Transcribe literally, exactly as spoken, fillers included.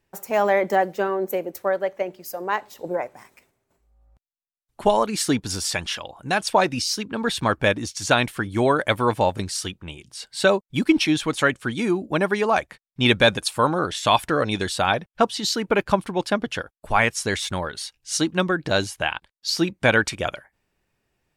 Taylor, Doug Jones, David Twerdlick, thank you so much. We'll be right back. Quality sleep is essential, and that's why the Sleep Number Smart Bed is designed for your ever-evolving sleep needs. So you can choose what's right for you whenever you like. Need a bed that's firmer or softer on either side? Helps you sleep at a comfortable temperature. Quiets their snores. Sleep Number does that. Sleep better together.